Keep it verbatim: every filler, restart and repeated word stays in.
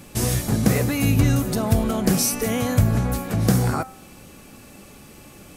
Maybe you don't understand.